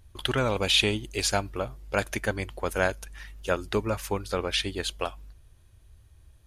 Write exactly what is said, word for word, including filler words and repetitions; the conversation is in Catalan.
L'estructura del vaixell és ample, pràcticament quadrat, i el doble fons del vaixell és pla.